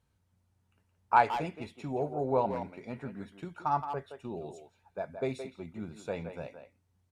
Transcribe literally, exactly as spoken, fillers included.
I think is too overwhelming to introduce two complex tools that basically do the same thing.